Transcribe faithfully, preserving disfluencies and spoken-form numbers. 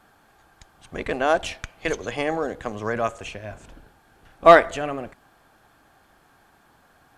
Just make a notch, hit it with a hammer, and it comes right off the shaft. All right, John, I'm going to